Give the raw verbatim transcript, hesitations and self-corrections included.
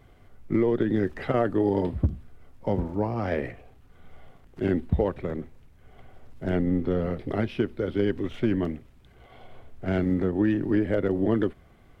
loading a cargo of, of rye in Portland. And uh, I shipped as able seaman. And uh, we, we had a wonderful